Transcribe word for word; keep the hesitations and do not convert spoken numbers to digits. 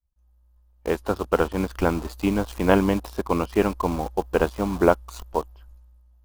Estas operaciones clandestinas finalmente se conocieron como Operación Black Spot.